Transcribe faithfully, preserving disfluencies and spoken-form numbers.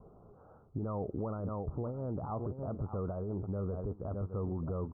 You know, when I planned out this episode, I didn't know that this episode would go